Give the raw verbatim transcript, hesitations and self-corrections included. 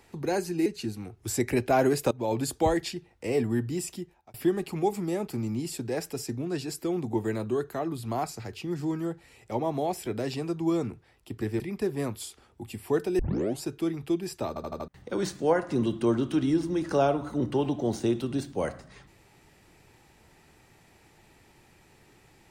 No brasileirismo, o secretário estadual do esporte, Hélio Irbischi, afirma que o movimento no início desta segunda gestão do governador Carlos Massa Ratinho Júnior é uma amostra da agenda do ano, que prevê trinta eventos, o que fortaleceu o setor em todo o estado. É o esporte indutor do turismo e, claro, com todo o conceito do esporte.